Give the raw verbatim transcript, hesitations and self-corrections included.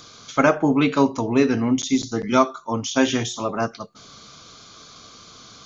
Es farà públic el tauler d'anuncis del lloc on s'haja celebrat la prova.